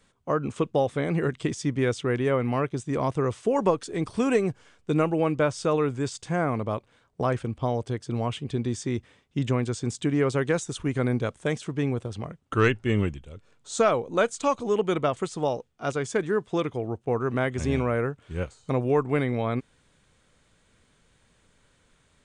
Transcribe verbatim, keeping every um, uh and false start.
ardent football fan here at K C B S Radio, and Mark is the author of four books, including the number one bestseller, This Town, about life and politics in Washington, D C He joins us in studio as our guest this week on In Depth. Thanks for being with us, Mark. Great being with you, Doug. So let's talk a little bit about, first of all, as I said, you're a political reporter, magazine writer, yes, an award-winning one.